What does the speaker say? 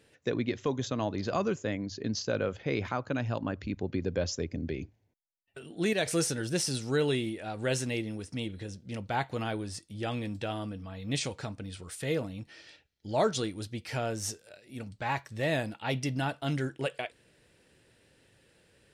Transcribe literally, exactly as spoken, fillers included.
that we get focused on all these other things instead of, hey, how can I help my people be the best they can be? LeadX listeners, this is really uh, resonating with me because, you know, back when I was young and dumb and my initial companies were failing, largely it was because, uh, you know, back then I did not under like I,